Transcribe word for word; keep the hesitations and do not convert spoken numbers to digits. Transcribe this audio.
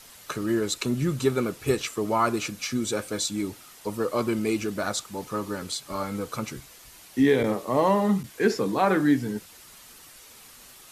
careers, can you give them a pitch for why they should choose F S U over other major basketball programs uh, in the country? Yeah, um, it's a lot of reasons.